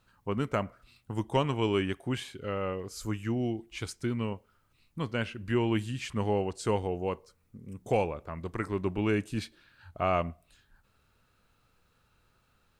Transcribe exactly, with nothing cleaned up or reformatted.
Вони там виконували якусь е, свою частину, ну, знаєш, біологічного цього от кола. Там, до прикладу, були якісь... Е,